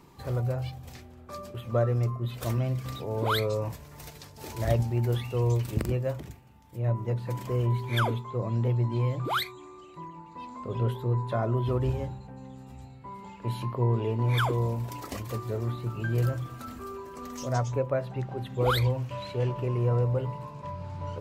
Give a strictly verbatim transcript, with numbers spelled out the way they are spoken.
अच्छा लगा उस बारे में कुछ कमेंट और लाइक भी दोस्तों कीजिएगा। ये आप देख सकते हैं इसमें दोस्तों अंडे भी दिए हैं। तो दोस्तों चालू जोड़ी है, किसी को लेनी हो तो कांटेक्ट ज़रूर से कीजिएगा। और आपके पास भी कुछ बर्ड हो सेल के लिए अवेलेबल